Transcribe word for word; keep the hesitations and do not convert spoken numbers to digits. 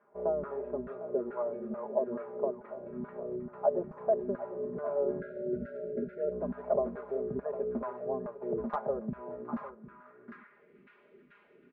Trying to make something similar, you know, other content. I just expected uh, to hear something about the game related from one of the hackers.